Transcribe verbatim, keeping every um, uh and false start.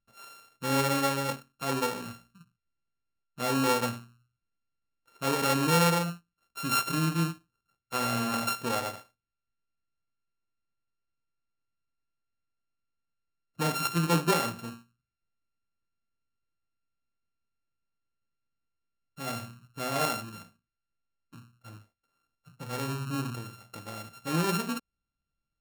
eh, allora allora allora allora ti iscrivi a scuola. Ma ti iscrivi al bianco? Ah, ah, no.